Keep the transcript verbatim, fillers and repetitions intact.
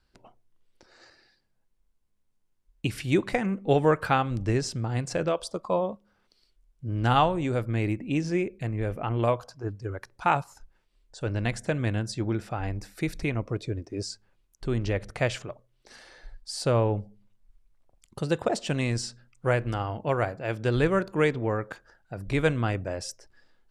If you can overcome this mindset obstacle, now you have made it easy and you have unlocked the direct path. So in the next ten minutes, you will find fifteen opportunities to inject cash flow. So, because the question is right now, all right, I've delivered great work, I've given my best,